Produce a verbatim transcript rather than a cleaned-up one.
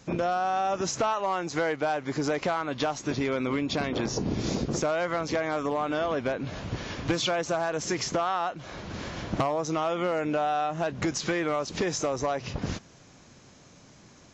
And uh, the start line's very bad because they can't adjust it here when the wind changes. So everyone's going over the line early, but this race I had a six start. I wasn't over and uh, had good speed and I was pissed. I was like,